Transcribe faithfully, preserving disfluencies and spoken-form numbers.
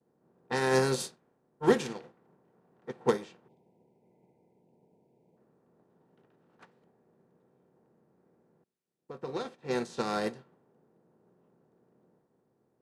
as original equation. But the left-hand side